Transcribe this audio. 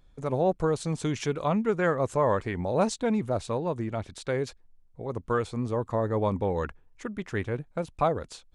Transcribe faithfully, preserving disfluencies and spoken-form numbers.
that all persons who should under their authority molest any vessel of the United States, or the persons or cargo on board, should be treated as pirates.